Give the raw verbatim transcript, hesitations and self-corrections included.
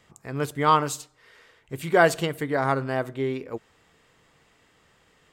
And let's be honest, if you guys can't figure out how to navigate a